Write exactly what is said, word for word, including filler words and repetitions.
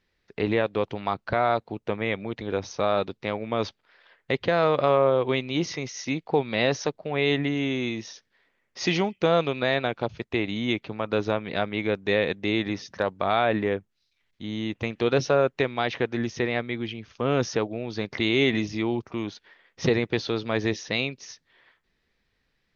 Ele adota um macaco, também é muito engraçado. Tem algumas. É que a- a- o início em si começa com eles se juntando, né, na cafeteria, que uma das ami amigas de- deles trabalha. E tem toda essa temática deles serem amigos de infância, alguns entre eles e outros serem pessoas mais recentes.